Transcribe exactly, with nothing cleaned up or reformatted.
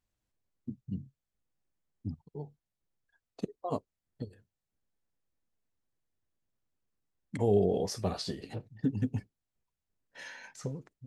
うん。なるほど。で、まあ、えーおー、素晴らしい。そう。